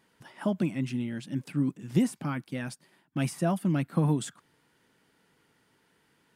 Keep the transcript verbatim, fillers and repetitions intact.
helping engineers. And through this podcast, myself and my co-host